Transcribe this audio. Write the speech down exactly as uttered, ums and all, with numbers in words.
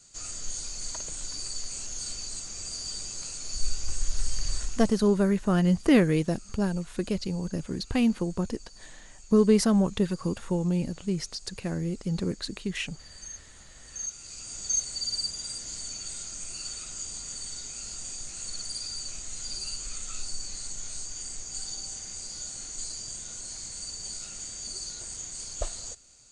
That is all very fine in theory, that plan of forgetting whatever is painful, but it will be somewhat difficult for me at least to carry it into execution.